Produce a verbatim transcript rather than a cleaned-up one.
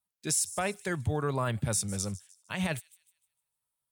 Despite their borderline pessimism, I had